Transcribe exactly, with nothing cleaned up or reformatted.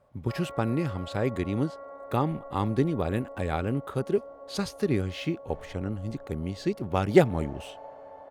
بہٕ چھس پننہ ہمسایہ گٔری منٛز کم آمدنی والین عیالن خٲطرٕ سستہٕ رہٲیشی آپشنن ہنٛز کٔمی سۭتۍ واریاہ مایوس۔